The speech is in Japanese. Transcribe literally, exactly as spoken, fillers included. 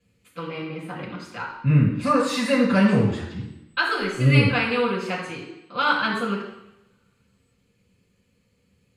勤め召されました。うん、それは自然界におるシャチ？あ、そうです。自然界におるシャチは、あのその